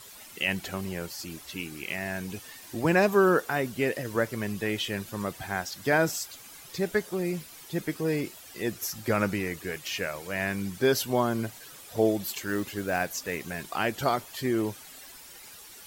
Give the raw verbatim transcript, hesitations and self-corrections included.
Antonio C T. And whenever I get a recommendation from a past guest, typically, typically it's gonna be a good show. And this one holds true to that statement. I talked to